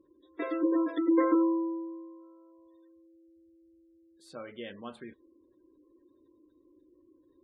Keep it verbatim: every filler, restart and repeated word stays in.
So again, once we've